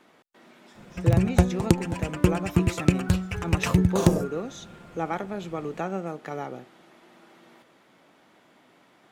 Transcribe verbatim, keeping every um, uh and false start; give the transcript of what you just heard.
La més jove contemplava fixament, amb estupor dolorós, la barba esvalotada del cadàver.